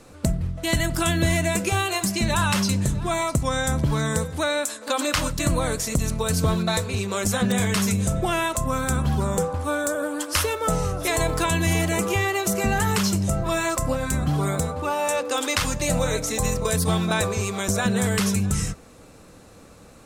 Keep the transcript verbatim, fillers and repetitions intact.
Yeah, them call me the girl, them still archie. Work, work, work, work. Come me put in work. See these boys one by me, more than dirty. Work, work, work, work. Yeah, them call me the girl, them still archie. Work, work, work, work. Come me put in work. See these boys one by me, more than dirty.